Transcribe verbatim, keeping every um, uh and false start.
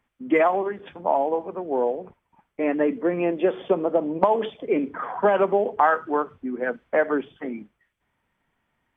galleries from all over the world, and they bring in just some of the most incredible artwork you have ever seen.